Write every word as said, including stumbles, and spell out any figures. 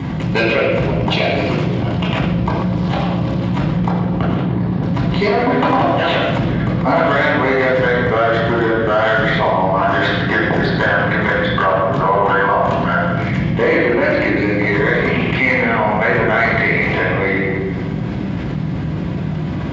The threat check. Yeah, my friend, we got big guys good at fire song. I just get this damn convinced problems all day long, man. Dave Levinsky's in here. He came in on May the nineteenth, and we